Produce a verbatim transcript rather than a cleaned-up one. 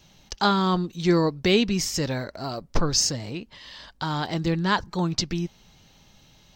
um, your babysitter uh, per se, uh, and they're not going to be